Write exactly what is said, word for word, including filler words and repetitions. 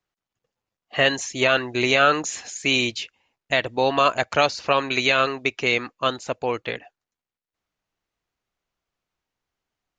Hence Yan Liang's siege at Boma across from Liang became unsupported.